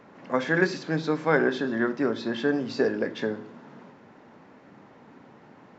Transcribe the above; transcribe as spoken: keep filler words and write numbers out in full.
Australia's experience so far illustrates the gravity of the situation he said at the lecture